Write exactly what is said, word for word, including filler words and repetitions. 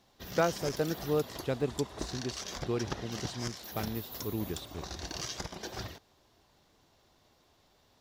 تا سلطنت وٲژ چندرگپت سٕنٛدِس دورِ حکوٗمتس منٛز پننِس عروجس پٮ۪ٹھ۔